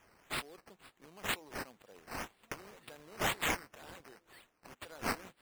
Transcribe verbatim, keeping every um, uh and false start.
conforto e uma solução para isso. E da necessidade de trazer